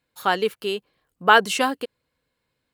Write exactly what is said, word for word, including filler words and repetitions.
خالف کے بادشاہ کے